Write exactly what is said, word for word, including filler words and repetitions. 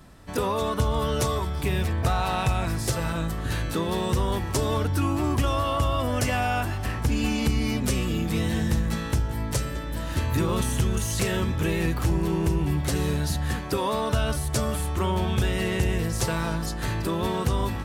Todo lo que pasa, todo por tu gloria y mi bien. Dios, tú siempre cumples todas tus promesas, todo